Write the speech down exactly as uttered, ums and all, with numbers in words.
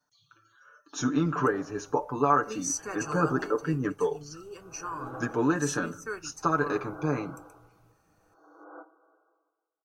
To increase his popularity in public opinion polls, the politician started a campaign.